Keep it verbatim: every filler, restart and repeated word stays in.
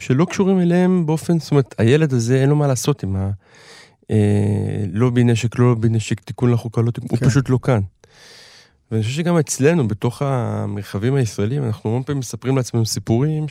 שלא קשורים אליהם באופן, זאת אומרת, הילד הזה אין לו מה לעשות עם ה... לא בנשק, לא בנשק, תיקון לחוקה, הוא פשוט לא כאן. ואני חושב שגם אצלנו, בתוך המרחבים הישראלים, אנחנו הרבה פעמים מספרים לעצמם סיפורים,